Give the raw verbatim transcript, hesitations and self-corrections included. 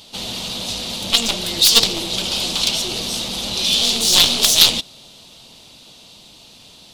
Hang on where you're sitting and what the disease is.